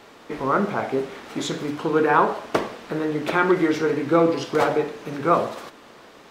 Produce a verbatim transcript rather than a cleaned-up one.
or unpack it. You simply pull it out, and then your camera gear is ready to go. Just grab it and go.